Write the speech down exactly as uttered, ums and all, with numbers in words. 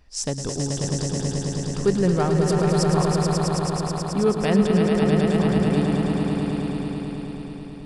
said the old woman, twiddling round his wife's collar. You abandoned me.